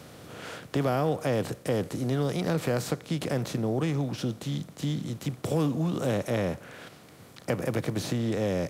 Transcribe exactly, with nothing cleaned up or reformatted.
det var jo, at, at i nitten enoghalvfjerds, så gik Antinori-huset, de, de, de brød ud af, af, af, hvad kan man sige, af,